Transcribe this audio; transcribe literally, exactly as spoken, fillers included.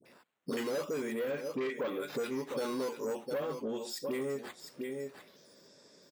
Primero te diría que cuando estés buscando ropa, busques que